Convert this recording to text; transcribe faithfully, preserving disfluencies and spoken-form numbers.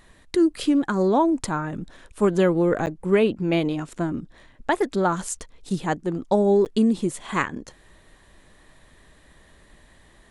took him a long time, for there were a great many of them, but at last he had them all in his hand.